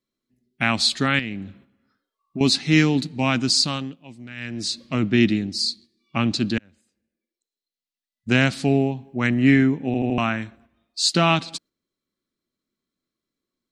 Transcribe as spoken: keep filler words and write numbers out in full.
our straying, was healed by the Son of Man's obedience unto death. Therefore, when you or I start to